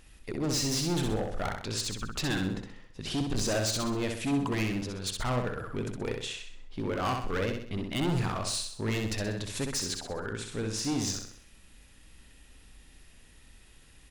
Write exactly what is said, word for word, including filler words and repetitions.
It was his usual practice to pretend that he possessed only a few grains of his powder with which he would operate in any house where he intended to fix his quarters for the season.